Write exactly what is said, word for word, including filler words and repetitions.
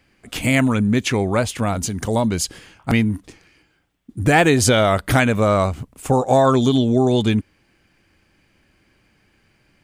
Cameron Mitchell restaurants in Columbus. I mean, that is a kind of a, for our little world in